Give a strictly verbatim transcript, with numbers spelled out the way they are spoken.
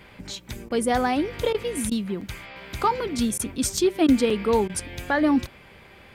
pois ela é imprevisível. Como disse Stephen Jay Gould, paleontólogo,